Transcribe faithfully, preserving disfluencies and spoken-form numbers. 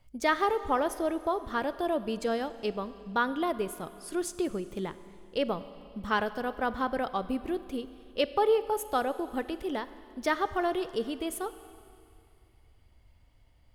ଯାହାର ଫଳସ୍ୱରୂପ ଭାରତର ବିଜୟ ଏବଂ ବାଂଲାଦେଶ ସୃଷ୍ଟି ହୋଇଥିଲା ଏବଂ ଭାରତର ପ୍ରଭାବର ଅଭିବୃଦ୍ଧି ଏପରି ଏକ ସ୍ତରକୁ ଘଟିଥିଲା ଯାହା ଫଳରେ ଏହି ଦେଶ